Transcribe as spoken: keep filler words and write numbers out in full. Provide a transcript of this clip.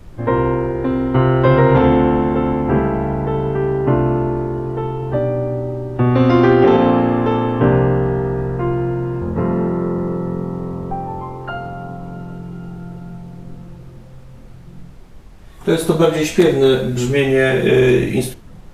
To jest to bardziej śpiewne brzmienie instrumentu.